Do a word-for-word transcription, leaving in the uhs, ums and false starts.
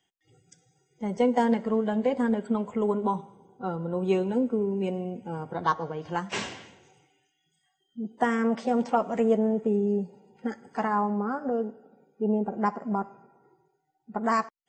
แต่จังตาในครูดังได้ทานในขนมครูนบ่เออมนุษย์ยืนนั่นคือมีประดับเอาไว้ครับตามเขียมทรอบเรียนปีนักกล่าวมาโดยมีประดับประดับประดับ